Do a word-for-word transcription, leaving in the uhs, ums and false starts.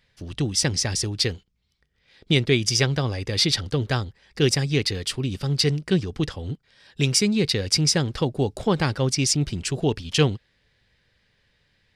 幅度向下修正。面对即将到来的市场动荡，各家业者处理方针各有不同。领先业者倾向透过扩大高阶新品出货比重，